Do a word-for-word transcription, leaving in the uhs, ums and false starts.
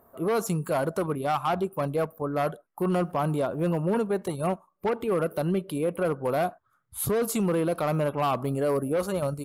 யுவராஜ் சிங்க்கு அடுத்தபடியா ஹார்திக் பாண்டியா, பொல்லார்ட், குர்னல் பாண்டியா இவங்க மூணு பேர்த்தையும் போட்டியோட தன்மைக்கு ஏற்றாறு போல சுழற்சி முறையில களமிறக்கலாம் அப்படிங்கிற ஒரு யோசனை வந்து